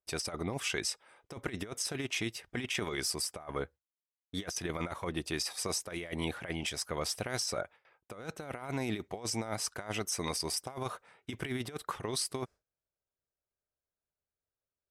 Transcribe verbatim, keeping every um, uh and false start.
согнувшись, то придется лечить плечевые суставы. Если вы находитесь в состоянии хронического стресса, то это рано или поздно скажется на суставах и приведет к хрусту